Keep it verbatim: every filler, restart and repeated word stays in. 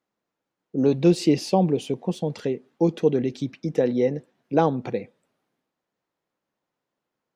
Le dossier semble se concentrer autour de l'équipe italienne Lampre.